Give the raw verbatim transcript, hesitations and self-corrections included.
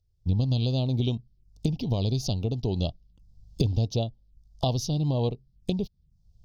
നിമ നല്ലതാണെങ്കിലും എനിക്ക് വളരെ സങ്കടം തോന്നുക. എന്താച്ചാ അവസാനം അവർ എൻ്റെ